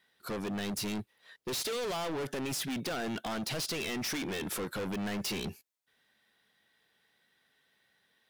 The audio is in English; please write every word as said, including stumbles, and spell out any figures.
COVID nineteen, there's still a lot of work that needs to be done on testing and treatment for COVID nineteen.